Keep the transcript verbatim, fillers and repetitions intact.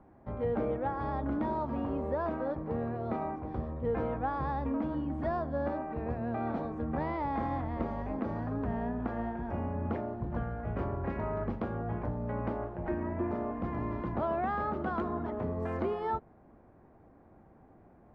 To be riding all these other girls, to be riding these other girls around. Or I'm gonna steal